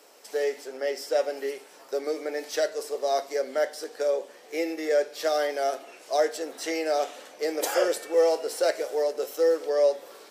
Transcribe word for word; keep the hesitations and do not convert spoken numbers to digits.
States in May seventy, the movement in Czechoslovakia, Mexico, India, China, Argentina, in the First World, the Second World, the Third World,